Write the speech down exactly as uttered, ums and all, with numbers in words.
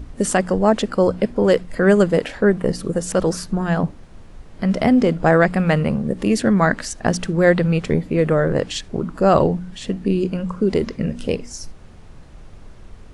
The psychological Ippolit Kirillovich heard this with a subtle smile, and ended by recommending that these remarks as to where Dmitri Fyodorovich would go should be included in the case.